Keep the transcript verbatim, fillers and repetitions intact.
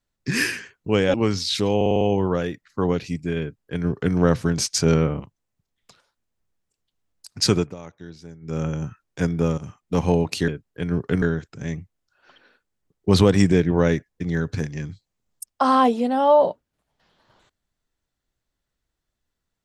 Wait, was Joel right for what he did in in reference to to the doctors and the and the the whole cure and and thing? Was what he did right in your opinion? Ah, you know,